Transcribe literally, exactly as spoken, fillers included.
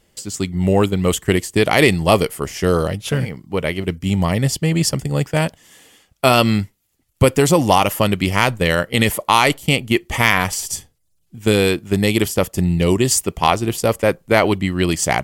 Justice League more than most critics did. I didn't love it for sure. I sure. would I give it a B minus, maybe something like that. Um, but there's a lot of fun to be had there. And if I can't get past the the negative stuff to notice the positive stuff, that that would be really sad